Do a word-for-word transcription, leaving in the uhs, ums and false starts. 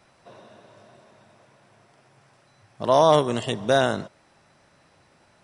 رواه ابن حبان